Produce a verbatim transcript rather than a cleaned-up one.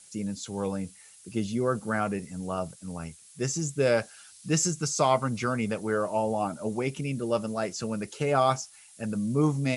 and swirling, because you are grounded in love and light. This is the this is the sovereign journey that we're all on, awakening to love and light. So when the chaos and the movement